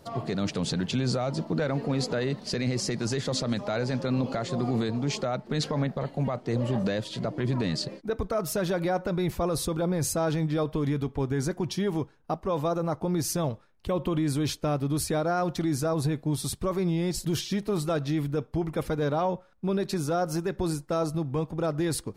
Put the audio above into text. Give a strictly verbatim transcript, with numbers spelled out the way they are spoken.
porque não estão sendo utilizados e poderão com isso daí serem receitas extra-orçamentárias entrando no caixa do governo do Estado, principalmente para combatermos o déficit da Previdência. O deputado Sérgio Aguiar também fala sobre a mensagem de autoria do Poder Executivo aprovada na comissão, que autoriza o Estado do Ceará a utilizar os recursos provenientes dos títulos da dívida pública federal monetizados e depositados no Banco Bradesco,